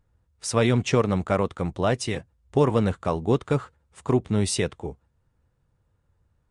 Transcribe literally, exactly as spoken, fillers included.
В своем черном коротком платье, порванных колготках, в крупную сетку.